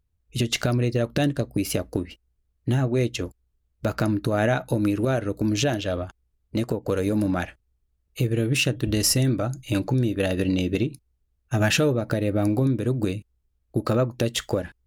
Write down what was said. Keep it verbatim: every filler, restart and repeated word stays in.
ekyo kikamureetera kutandika kwisya kubi, nahabwekyo bakamutwara omu irwariro kumujanjaba n'enkookoro y'omu mara. Ebiro bishatu December enkumi ibiri abiri n'ebiri, abashaho bakareeba ngu omubiri gwe gukaba gutakikora